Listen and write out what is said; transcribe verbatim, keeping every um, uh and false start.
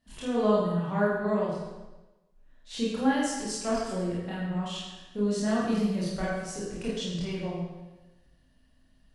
left her alone in a hard world. She glanced distrustfully at Ambrosch, who was now eating his breakfast at the kitchen table.